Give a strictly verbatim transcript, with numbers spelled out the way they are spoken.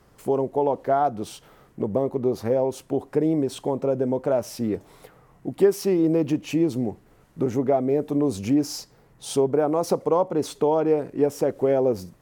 foram colocados no banco dos réus por crimes contra a democracia. O que esse ineditismo do julgamento nos diz sobre a nossa própria história e as sequelas